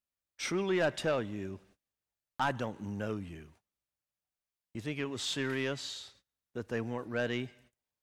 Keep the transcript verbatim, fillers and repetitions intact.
Truly I tell you, I don't know you. You think it was serious that they weren't ready